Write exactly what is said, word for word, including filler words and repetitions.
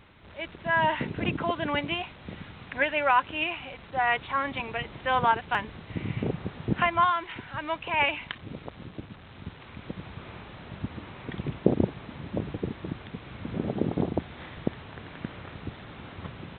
It's uh, pretty cold and windy, really rocky. It's uh, challenging, but it's still a lot of fun. Hi, Mom. I'm okay.